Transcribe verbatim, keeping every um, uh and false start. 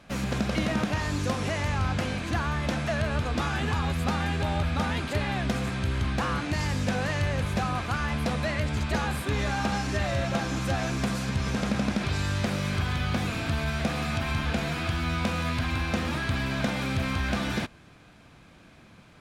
Ihr rennt umher wie kleine Irre, mein Haus, mein Boot, mein Kind. Am Ende ist doch eins so wichtig, dass wir am Leben sind.